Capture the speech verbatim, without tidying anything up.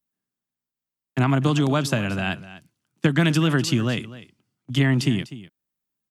And I'm going to build you a website out of that. They're going to deliver it to you late. Guarantee you.